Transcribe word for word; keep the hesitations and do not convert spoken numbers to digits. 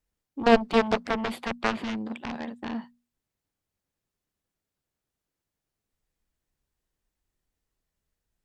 No entiendo qué me está pasando, la verdad.